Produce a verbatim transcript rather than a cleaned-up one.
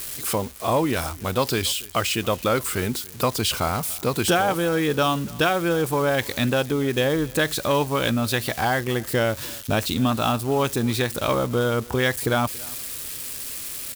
Ik van, oh ja, maar dat is, als je dat leuk vindt, dat is gaaf. Dat is daar tof. wil je dan, daar wil je voor werken. En daar doe je de hele tekst over. En dan zeg je eigenlijk, uh, laat je iemand aan het woord en die zegt, oh, we hebben een project gedaan.